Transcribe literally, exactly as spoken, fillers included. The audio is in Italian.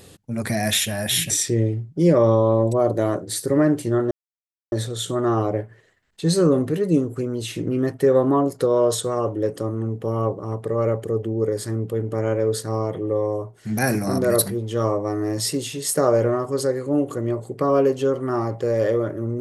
quello che esce, esce. Sì, io guarda, strumenti non ne so suonare. C'è stato un periodo in cui mi, ci- mi mettevo molto su Ableton, un po' a, a provare a produrre, sai, un po' imparare a usarlo. Bello Quando ero Ableton. più giovane, sì, ci stava, era una cosa che comunque mi occupava le giornate, e